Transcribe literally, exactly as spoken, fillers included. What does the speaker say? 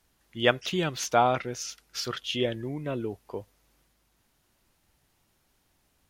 Jam tiam staris sur ĝia nuna loko.